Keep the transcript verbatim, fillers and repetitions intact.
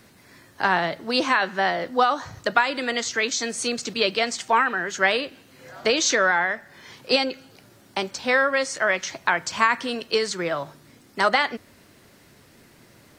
Uh, we have, uh, well, the Biden administration seems to be against farmers, right? Yeah. They sure are. And, and terrorists are, are attacking Israel. Now that...